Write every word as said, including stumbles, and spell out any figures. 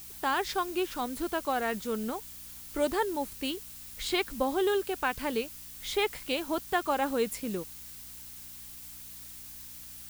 তার সঙ্গে সমঝোতা করার জন্য প্রধান মুফতি শেখ বহলুলকে পাঠালে শেখকে হত্যা করা হয়েছিল।